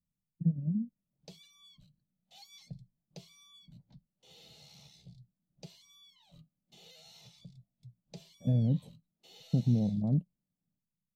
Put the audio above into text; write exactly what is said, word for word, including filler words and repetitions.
Mhm. Evet, çok normal.